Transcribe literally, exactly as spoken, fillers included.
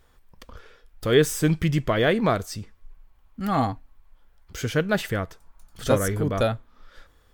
To jest syn PewDiePie'a i Marcji. No. Przyszedł na świat wczoraj chyba.